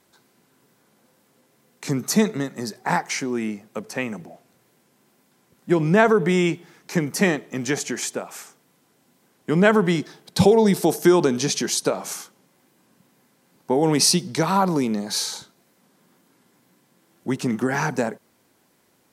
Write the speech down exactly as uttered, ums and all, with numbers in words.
Contentment is actually obtainable. You'll never be content in just your stuff. You'll never be totally fulfilled in just your stuff. But when we seek godliness, we can grab that